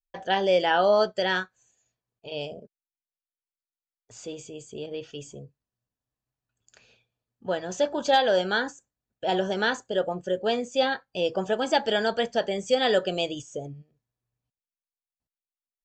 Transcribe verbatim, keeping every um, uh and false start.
atrás de la otra. Eh, sí, sí, sí, es difícil. Bueno, sé escuchar a lo demás, a los demás, pero con frecuencia, eh, con frecuencia, pero no presto atención a lo que me dicen.